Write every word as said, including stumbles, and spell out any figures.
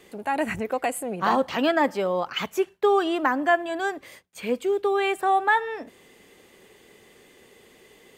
좀 따라다닐 것 같습니다. 아, 당연하죠. 아직도 이 망감류는 제주도에서만